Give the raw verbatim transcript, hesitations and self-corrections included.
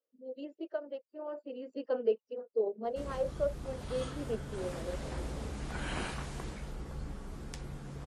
Movies भी कम देखती हूँ और सीरीज़ भी कम देखती हूँ, तो मनी हाइस्ट और स्क्विड गेम ही देखी है मैंने।